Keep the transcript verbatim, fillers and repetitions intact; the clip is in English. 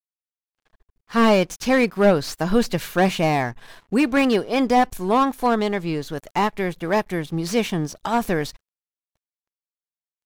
Hi, it's Terry Gross, the host of Fresh Air. We bring you in-depth, long-form interviews with actors, directors, musicians, authors,